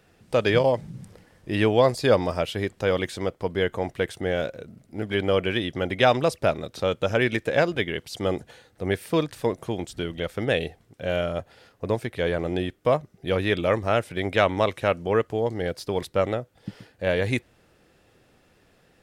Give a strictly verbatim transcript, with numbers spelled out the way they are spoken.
Hittade jag i Johans gömma här så hittar jag liksom ett par beerkomplex med, nu blir det nörderi, men det gamla spännet. Så det här är lite äldre grips, men de är fullt funktionsdugliga för mig. Eh, och de fick jag gärna nypa. Jag gillar de här för det är en gammal kardborre på med ett stålspänne. Eh, jag hittade